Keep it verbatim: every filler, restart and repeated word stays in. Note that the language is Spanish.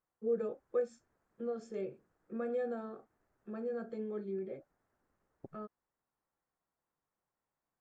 Seguro, pues no sé, mañana, mañana tengo libre. Ah,